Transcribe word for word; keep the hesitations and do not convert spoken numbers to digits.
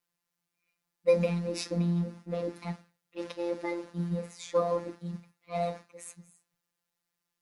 The Danish name when applicable is shown in parentheses.